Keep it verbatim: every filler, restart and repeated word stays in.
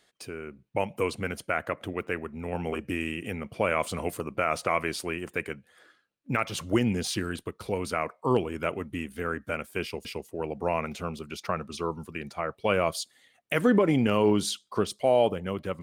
to bump those minutes back up to what they would normally be in the playoffs and hope for the best. Obviously, if they could not just win this series, but close out early, that would be very beneficial for LeBron in terms of just trying to preserve him for the entire playoffs. Everybody knows Chris Paul. They know Devin